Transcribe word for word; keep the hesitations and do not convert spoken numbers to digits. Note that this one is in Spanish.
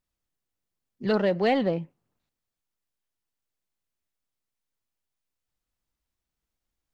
Lo revuelve.